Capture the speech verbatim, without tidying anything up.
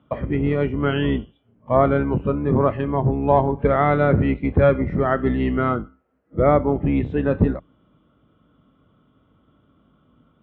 وصحبه أجمعين. قال المصنف رحمه الله تعالى في كتاب شعب الإيمان: باب في صلة الأرحام.